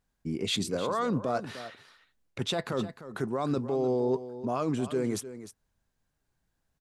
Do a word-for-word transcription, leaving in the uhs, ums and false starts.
the issues of their own, but Pacheco could run the ball. Mahomes was doing his